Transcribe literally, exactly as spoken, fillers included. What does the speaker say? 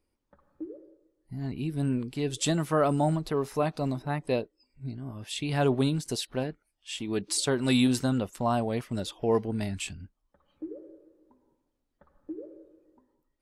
And it even gives Jennifer a moment to reflect on the fact that, you know, if she had wings to spread, she would certainly use them to fly away from this horrible mansion.